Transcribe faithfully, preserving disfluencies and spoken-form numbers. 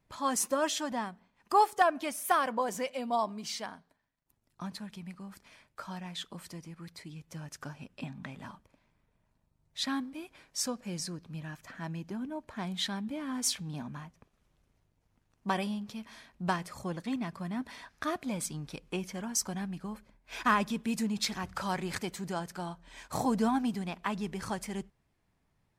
پاسدار شدم. گفتم که سرباز امام میشم. آنطور که میگفت کارش افتاده بود توی دادگاه انقلاب. شنبه صبح زود میرفت همدان و پنجشنبه عصر میآمد. برای اینکه بدخلقی نکنم قبل از اینکه اعتراض کنم میگفت اگه بدونی چقدر کار ریخته تو دادگاه، خدا میدونه اگه به خاطر